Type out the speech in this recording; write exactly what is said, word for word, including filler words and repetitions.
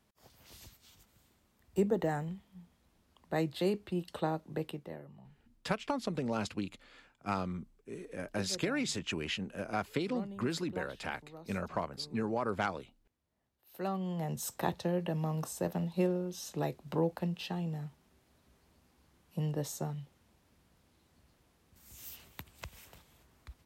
Ibadan by J P Clark Bekidermo. Touched on something last week, um, a, a scary situation, a, a fatal grizzly bear attack in our province near Water Valley. Flung and scattered among seven hills like broken china in the sun.